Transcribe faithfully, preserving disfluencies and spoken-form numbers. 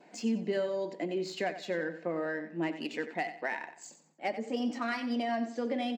to build a new structure for my future pet rats. At the same time, you know, I'm still going to